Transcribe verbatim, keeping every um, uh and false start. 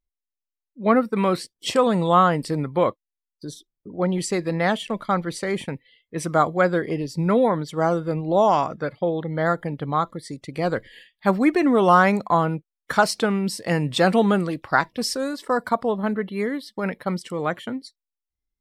one of the most chilling lines in the book is when you say the national conversation is about whether it is norms rather than law that hold American democracy together. Have we been relying on customs and gentlemanly practices for a couple of hundred years when it comes to elections?